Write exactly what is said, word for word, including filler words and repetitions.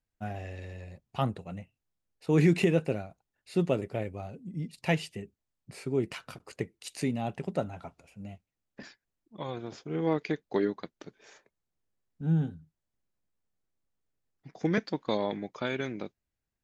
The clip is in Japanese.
えーパンとかね。そういう系だったら、スーパーで買えば、い大してすごい高くてきついなってことはなかったですね。ああ、じゃあそれは結構良かったです。うん。米とかも買えるんだっ